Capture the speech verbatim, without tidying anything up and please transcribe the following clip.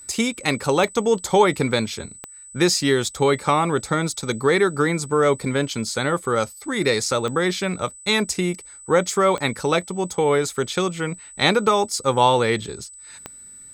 Teak and Collectible Toy Convention. This year's ToyCon returns to the Greater Greensboro Convention Center for a three-day celebration of antique, retro, and collectible toys for children and adults of all ages.